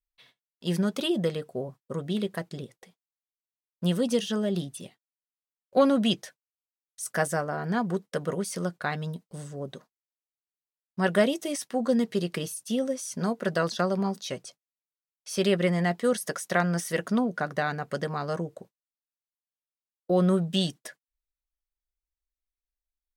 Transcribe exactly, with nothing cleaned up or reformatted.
И внутри далеко рубили котлеты. Не выдержала Лидия. «Он убит», — сказала она, будто бросила камень в воду. Маргарита испуганно перекрестилась, но продолжала молчать. Серебряный наперсток странно сверкнул, когда она подымала руку. «Он убит!»